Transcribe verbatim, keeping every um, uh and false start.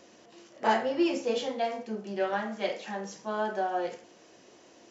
but maybe you station them to be the ones that transfer the